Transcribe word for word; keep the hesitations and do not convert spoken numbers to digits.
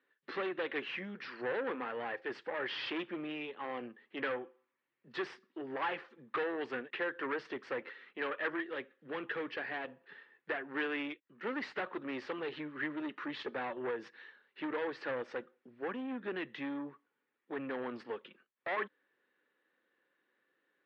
played like a huge role in my life as far as shaping me on, you know, just life goals and characteristics. Like, you know, every, like one coach I had that really, really stuck with me, something that he, he really preached about was, he would always tell us, like, what are you going to do when no one's looking? Are